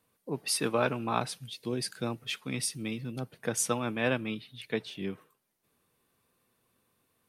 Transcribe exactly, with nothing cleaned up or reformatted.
Observar um máximo de dois campos de conhecimento na aplicação é meramente indicativo.